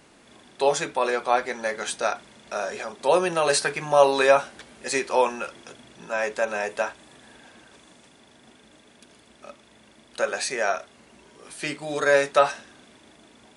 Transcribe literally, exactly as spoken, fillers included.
tosi paljon kaikennäköistä äh, ihan toiminnallistakin mallia. Ja sit on näitä näitä äh, tällaisia figuureita,